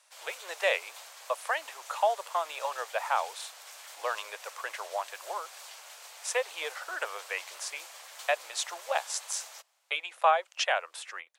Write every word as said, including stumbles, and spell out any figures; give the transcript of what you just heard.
Late in the day, a friend who called upon the owner of the house, learning that the printer wanted work, said he had heard of a vacancy at Mister West's, eighty-five Chatham Street.